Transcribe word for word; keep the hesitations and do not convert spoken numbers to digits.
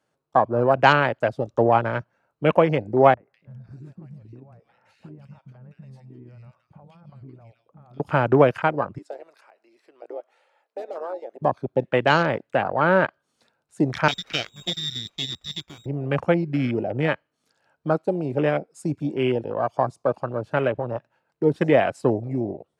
ตอบเลยว่าได้ แต่ส่วนตัวนะ ไม่ค่อยเห็นด้วย ลูกค้าด้วย คาดหวังที่จะให้มันขายดีขึ้นมาด้วย แน่นอนว่าอย่างที่บอกคือเป็นไปได้ แต่ว่าสินค้า ที่มันไม่ค่อยดีอยู่แล้วเนี่ย มักจะมีเขาเรียก ซี พี เอ หรือว่า Cost per conversion อะไรพวกเนี้ย โดยเฉลี่ยสูงอยู่